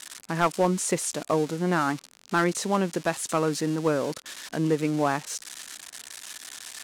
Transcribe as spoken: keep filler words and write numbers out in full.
I have one sister older than I, married to one of the best fellows in the world, and living west.